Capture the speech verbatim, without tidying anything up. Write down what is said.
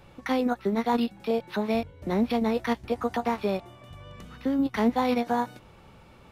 界のつながりって、それ、なんじゃないかってことだぜ。普通に考えれば、